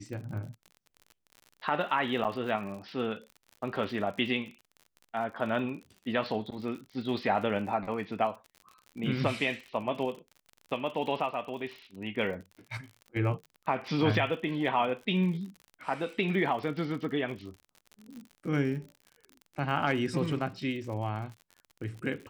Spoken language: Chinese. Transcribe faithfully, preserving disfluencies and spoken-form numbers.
下。嗯，他的阿姨老实讲是很可惜了，毕竟啊、呃，可能比较熟知蜘蛛侠的人他都会知道，你身边怎么多、嗯、怎么多多少少都得死一个人。对咯，他蜘蛛侠的定义好，定他的定律好像就是这个样子。对，当他阿姨说出那句什么、啊、with great